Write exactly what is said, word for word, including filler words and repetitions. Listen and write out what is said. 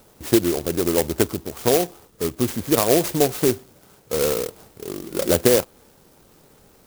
qui est, de, on va dire, de l'ordre de quelques pourcents, euh, peut suffire à ensemencer euh, la, la terre.